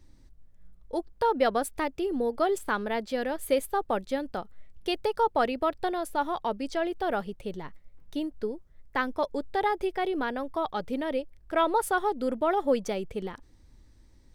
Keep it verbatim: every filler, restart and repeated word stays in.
ଉକ୍ତ ବ୍ୟବସ୍ଥାଟି ମୋଗଲ ସାମ୍ରାଜ୍ୟର ଶେଷ ପର୍ଯ୍ୟନ୍ତ କେତେକ ପରିବର୍ତ୍ତନ ସହ ଅବିଚଳିତ ରହିଥିଲା, କିନ୍ତୁ ତାଙ୍କ ଉତ୍ତରାଧିକାରୀମାନଙ୍କ ଅଧୀନରେ କ୍ରମଶଃ ଦୁର୍ବଳ ହୋଇଯାଇଥିଲା ।